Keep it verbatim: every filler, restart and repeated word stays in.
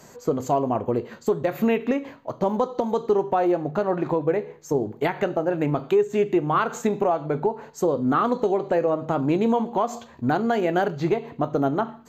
So solve ಮಾಡ್ಕೊಳ್ಳಿ. So definitely ತೊಂಬತ್ತೊಂಬತ್ತು ರೂಪಾಯಿಯ ಮುಖ ನೋಡ್ಲಿಕ್ಕೆ ಹೋಗಬೇಡಿ. ಸೊ ಯಾಕಂತಂದರೆ ನಿಮ್ಮ K C E T marks improve ಆಗಬೇಕು. ಸೊ ನಾನು ತಗೊಳ್ತಾ ಇರುವಂಥ ಮಿನಿಮಮ್ ಕಾಸ್ಟ್ ನನ್ನ ಎನರ್ಜಿಗೆ ಮತ್ತು ನನ್ನ